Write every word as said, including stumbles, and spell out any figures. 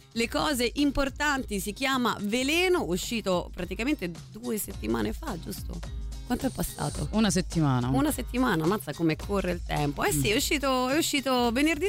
Le cose importanti, si chiama Veleno, uscito praticamente due settimane fa, giusto? Quanto è passato? Una settimana. Una settimana, ammazza come corre il tempo. Eh sì, è uscito, è uscito venerdì